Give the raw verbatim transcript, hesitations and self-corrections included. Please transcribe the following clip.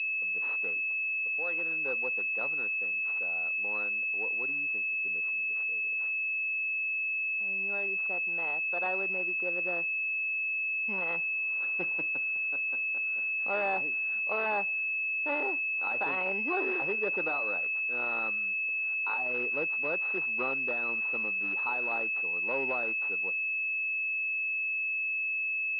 of the state. Before I get into what the governor thinks, uh, Lauren, what, what do you think the condition of the state is? I mean, you already said meth, but I would maybe give it a, eh. or a, or a, eh, I fine. Think, I think that's about right. Um, I let's let's just run down some of the highlights or lowlights of what